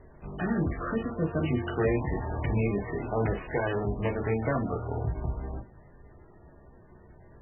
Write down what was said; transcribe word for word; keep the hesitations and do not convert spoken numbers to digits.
And criticism. She's created a community on a scale never been done before.